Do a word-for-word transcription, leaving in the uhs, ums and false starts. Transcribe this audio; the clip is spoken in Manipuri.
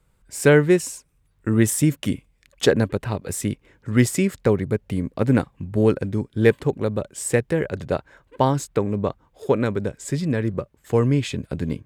ꯁꯔꯚꯤꯁ ꯔꯤꯁꯤꯚꯀꯤ ꯆꯠꯅ ꯄꯊꯥꯞ ꯑꯁꯤ ꯔꯤꯁꯤꯚ ꯇꯧꯔꯤꯕ ꯇꯤꯝ ꯑꯗꯨꯅ ꯕꯣꯜ ꯑꯗꯨ ꯂꯦꯞꯊꯣꯛꯂꯕ ꯁꯦꯇꯔ ꯑꯗꯨꯗ ꯄꯥꯁ ꯇꯧꯅꯕ ꯍꯣꯠꯅꯕꯗ ꯁꯤꯖꯤꯟꯅꯔꯤꯕ ꯐꯣꯔꯃꯦꯁꯟ ꯑꯗꯨꯅꯤ꯫